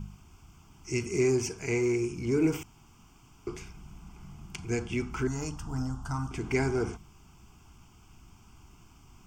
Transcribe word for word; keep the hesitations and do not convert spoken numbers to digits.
It is a unified that you create when you come together